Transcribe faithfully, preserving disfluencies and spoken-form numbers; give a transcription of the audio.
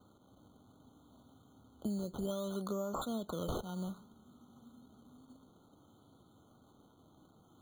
Нет, я уже голоса этого самого.